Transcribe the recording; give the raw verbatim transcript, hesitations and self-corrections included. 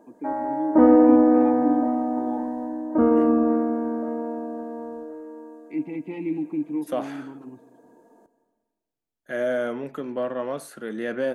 انت ايه تاني ممكن تروح صح. آه ممكن برا مصر اليابان.